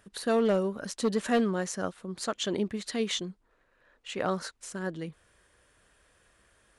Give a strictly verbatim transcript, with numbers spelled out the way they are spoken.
so low as to defend myself from such an imputation?" she asked sadly.